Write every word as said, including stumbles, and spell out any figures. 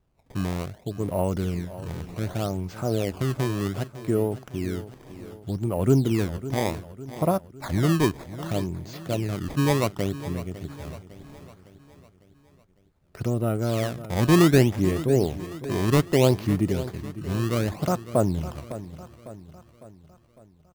부모 혹은 어른, 세상, 사회, 선생님, 학교, 그 모든 어른들로부터 허락받는 데 익숙한 시간을 한 이십 년 가까이 보내게 되죠. 그러다가 어른이 된 뒤에도 오랫동안 길들여진 뭔가에 허락받는 것,